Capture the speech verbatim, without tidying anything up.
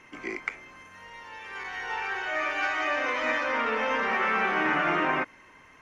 Geek.